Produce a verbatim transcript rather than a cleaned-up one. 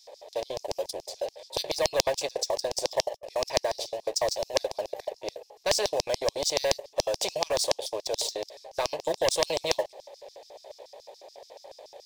整体骨的组织。所以鼻中的弯曲的矫正之后，不用太担心会造成外观的改变。但是我们有一些呃进化的手术，就是当如果说您有